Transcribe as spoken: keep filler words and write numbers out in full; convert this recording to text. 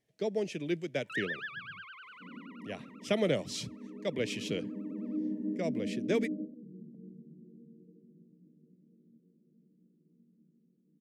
God wants you to live with that feeling. Yeah, someone else. God bless you, sir. God bless you. There'll be